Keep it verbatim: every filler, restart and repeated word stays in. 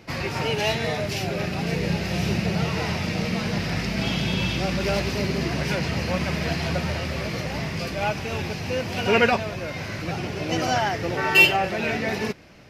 चलो बेटा।